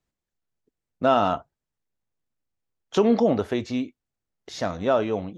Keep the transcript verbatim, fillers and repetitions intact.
那中共的飞机想要用